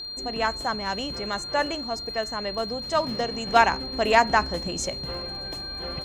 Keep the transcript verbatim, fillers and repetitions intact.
ફરિયાદ સામે આવી, જેમાં સ્ટર્લિંગ હોસ્પિટલ સામે વધુ ચૌદ દર્દી દ્વારા ફરિયાદ દાખલ થઈ છે.